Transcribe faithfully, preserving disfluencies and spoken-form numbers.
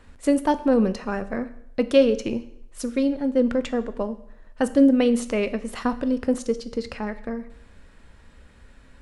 Since that moment, however, a gaiety, serene and imperturbable, has been the mainstay of his happily constituted character.